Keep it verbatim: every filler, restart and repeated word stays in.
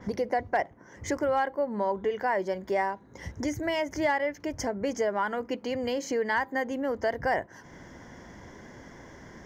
नदी के तट पर शुक्रवार को मॉक ड्रिल का आयोजन किया, जिसमें एस डी आर एफ के छब्बीस जवानों की टीम ने शिवनाथ नदी में उतरकर